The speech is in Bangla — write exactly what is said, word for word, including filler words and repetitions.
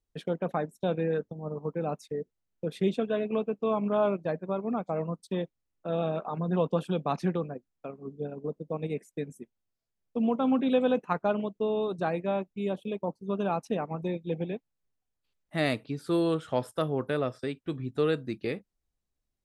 বেশ কয়েকটা ফাইভ স্টার তোমার হোটেল আছে। তো সেই সব জায়গাগুলোতে তো আমরা আর যাইতে পারবো না, কারণ হচ্ছে আহ, আমাদের অত আসলে বাজেটও নাই, কারণ ওই জায়গাগুলোতে তো অনেক এক্সপেন্সিভ। তো মোটামুটি লেভেলে থাকার মতো জায়গা কি আসলে কক্সবাজারে আছে আমাদের লেভেলে? হ্যাঁ, কিছু সস্তা হোটেল আছে একটু ভিতরের দিকে।